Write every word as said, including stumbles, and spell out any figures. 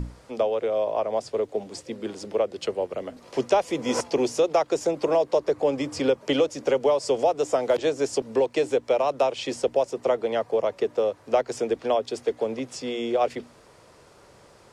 Dar ori a rămas fără combustibil, zburat de ceva vreme. Putea fi distrusă dacă se întrunau toate condițiile. Piloții trebuiau să o vadă, să angajeze, să blocheze pe radar și să poată să tragă în ea cu o rachetă. Dacă se îndeplinau aceste condiții, ar fi